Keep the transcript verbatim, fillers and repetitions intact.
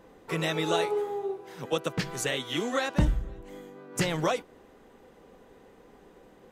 Looking at me like, what the f*** is that you rapping? Damn right.